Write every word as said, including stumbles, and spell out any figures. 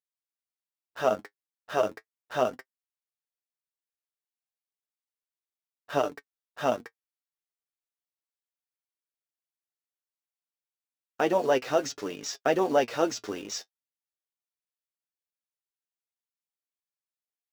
hug, hug, hug, hug, hug. I don't like hugs, please. I don't like hugs, please.